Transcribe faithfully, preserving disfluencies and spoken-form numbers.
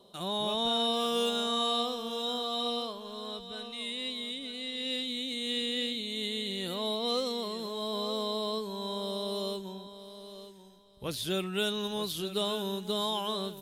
وسر المستودع